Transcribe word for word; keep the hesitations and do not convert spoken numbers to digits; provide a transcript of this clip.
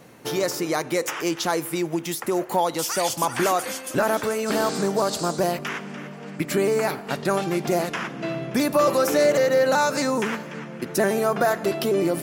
Yeah, say I get H I V, would you still call yourself my blood? Lord, I pray you help me watch my back. Betrayal, I don't need that. People go say that they love you. You turn your back, they kill your